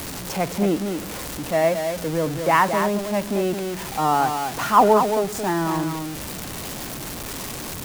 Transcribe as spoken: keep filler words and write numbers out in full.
technique, okay? The real dazzling technique, uh, powerful sound.